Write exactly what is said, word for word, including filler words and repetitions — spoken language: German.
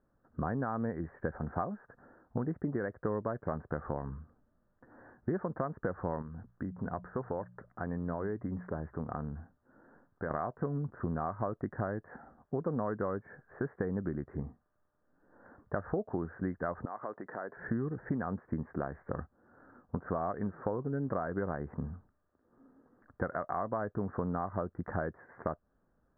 Mein Name ist Stefan Faust und ich bin Direktor bei Transperform. Wir von Transperform bieten ab sofort eine neue Dienstleistung an. Beratung zu Nachhaltigkeit oder Neudeutsch Sustainability. Der Fokus liegt auf Nachhaltigkeit für Finanzdienstleister, und zwar in folgenden drei Bereichen: der Erarbeitung von Nachhaltigkeitsstrategien,